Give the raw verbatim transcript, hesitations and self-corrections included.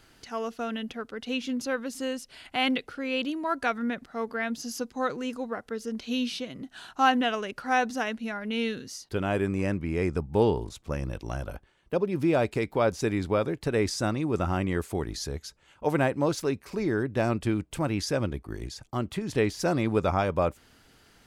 telephone interpretation services, and creating more government programs to support legal representation. I'm Natalie Krebs, I P R News. Tonight in the N B A, the Bulls play in Atlanta. W V I K Quad Cities weather, today sunny with a high near forty-six. Overnight mostly clear down to twenty-seven degrees. On Tuesday, sunny with a high about